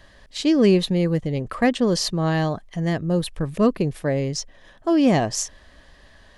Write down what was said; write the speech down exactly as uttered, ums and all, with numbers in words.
She leaves me with an incredulous smile and that most provoking phrase, "Oh yes."